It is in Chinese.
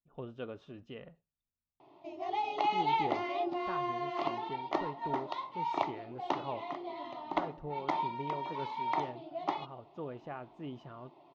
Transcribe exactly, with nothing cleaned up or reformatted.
或是这个世界。第五点，大学的时间最多最闲的时候，拜托请利用这个时间好好做一下自己想要